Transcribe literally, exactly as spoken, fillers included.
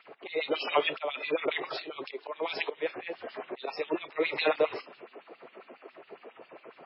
que no solamente abandona el récord, sino que Córdoba se convierte en la segunda provincia de Andalucía.